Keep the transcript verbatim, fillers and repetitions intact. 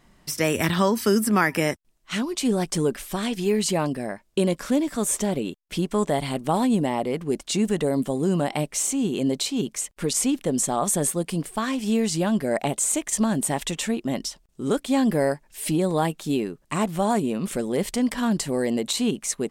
Stay at Whole Foods Market. How would you like to look five years younger? In a clinical study, people that had volume added with Juvederm Voluma X C in the cheeks perceived themselves as looking five years younger at six months after treatment. Look younger, feel like you. Add volume for lift and contour in the cheeks with